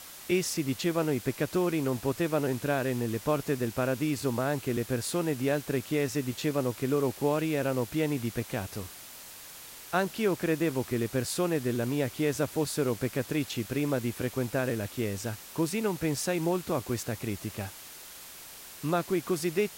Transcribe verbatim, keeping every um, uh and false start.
Essi dicevano i peccatori non potevano entrare nelle porte del paradiso, ma anche le persone di altre chiese dicevano che i loro cuori erano pieni di peccato. Anch'io credevo che le persone della mia chiesa fossero peccatrici prima di frequentare la chiesa, così non pensai molto a questa critica. Ma quei cosiddetti